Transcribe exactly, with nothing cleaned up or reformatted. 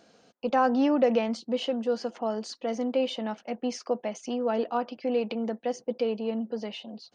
It argued against Bishop Joseph Hall's presentation of episcopacy while articulating the Presbyterian positions.